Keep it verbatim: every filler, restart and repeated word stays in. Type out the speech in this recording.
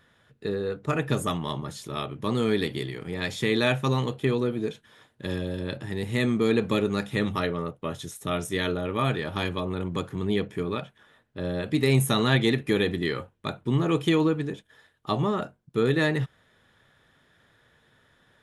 e, para kazanma amaçlı abi. Bana öyle geliyor. Yani şeyler falan okey olabilir. E, Hani hem böyle barınak hem hayvanat bahçesi tarzı yerler var ya, hayvanların bakımını yapıyorlar. E, bir de insanlar gelip görebiliyor. Bak bunlar okey olabilir. Ama böyle hani